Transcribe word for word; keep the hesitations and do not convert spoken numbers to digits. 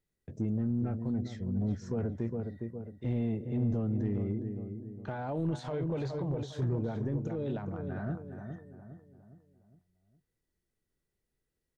tienen una conexión muy fuerte, eh, en donde cada uno sabe cuál es como su lugar dentro de la manada.